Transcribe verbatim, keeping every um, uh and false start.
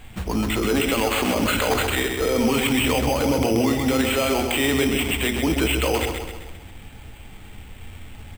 Und wenn ich dann auch schon mal im Stau stehe, äh, muss ich mich auch mal immer beruhigen, dass ich sage, okay, wenn ich nicht der Grund des Staus